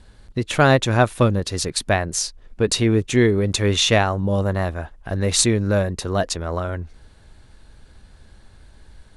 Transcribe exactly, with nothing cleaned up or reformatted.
They tried to have fun at his expense, but he withdrew into his shell more than ever, and they soon learned to let him alone.